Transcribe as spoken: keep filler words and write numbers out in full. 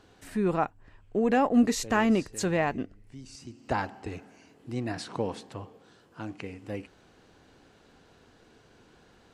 Führer oder um gesteinigt zu werden.